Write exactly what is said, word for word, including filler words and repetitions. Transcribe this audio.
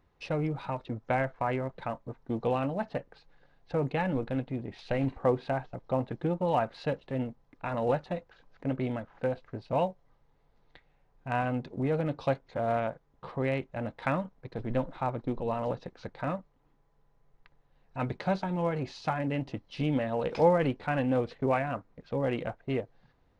show you how to verify your account with Google Analytics. So again, we're going to do the same process. I've gone to Google, I've searched in Analytics, it's going to be my first result, and we are going to click uh, create an account because we don't have a Google Analytics account. And because I'm already signed into Gmail, it already kind of knows who I am. It's already up here.